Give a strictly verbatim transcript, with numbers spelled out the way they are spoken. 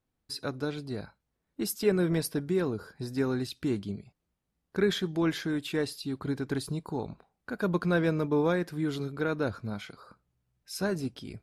от дождя, и стены вместо белых сделались пегими. Крыши большую частью крыты тростником, как обыкновенно бывает в южных городах наших. Садики